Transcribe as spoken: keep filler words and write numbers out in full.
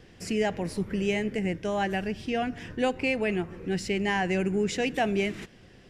por sus clientes de toda la región, lo que bueno, nos llena de orgullo y también